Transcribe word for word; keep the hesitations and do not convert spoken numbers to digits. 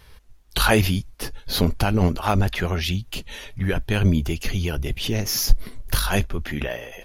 Très vite, son talent dramaturgique lui a permis d'écrire des pièces très populaires.